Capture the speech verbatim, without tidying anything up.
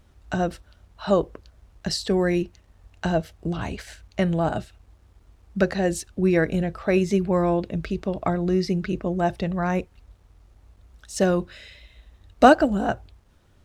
of hope, a story of life and love, because we are in a crazy world and people are losing people left and right. So buckle up.